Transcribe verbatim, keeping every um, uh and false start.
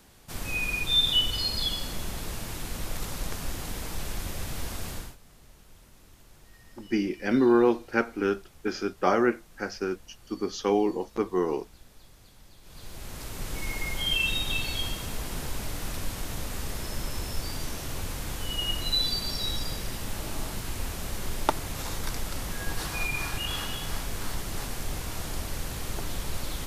The Emerald Tablet is a direct passage to the soul of the world.